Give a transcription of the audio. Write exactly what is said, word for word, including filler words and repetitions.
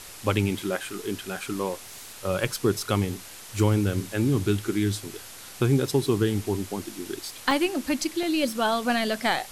budding international international law uh, experts come in, join them, and you know build careers from there. So I think that's also a very important point that you raised. I think particularly as well when I look at